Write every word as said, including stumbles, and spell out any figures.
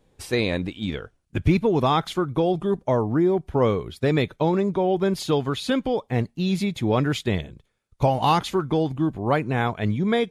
sand either. The people with Oxford Gold Group are real pros. They make owning gold and silver simple and easy to understand. Call Oxford Gold Group right now and you may